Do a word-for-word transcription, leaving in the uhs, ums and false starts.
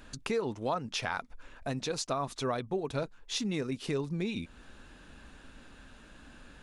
Killed one chap, and just after I bought her, she nearly killed me.